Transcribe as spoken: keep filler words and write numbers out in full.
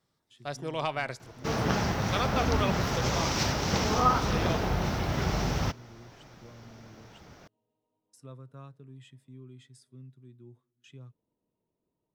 Tai sitten minulla on ihan väärästi. Sanotaan kuunnella musta Slavă Tatălui și Fiului și Sfântului Duh și acum